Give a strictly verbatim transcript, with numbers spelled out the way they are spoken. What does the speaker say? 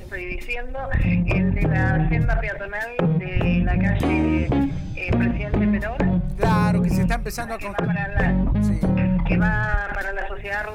Estoy diciendo, el de la senda peatonal de la calle eh, Presidente Perón. Claro, que se está empezando a construir. Que va para la, sí. que va para la sociedad